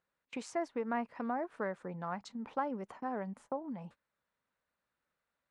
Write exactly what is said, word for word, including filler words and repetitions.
She says we may come over every night and play with her and Thorny.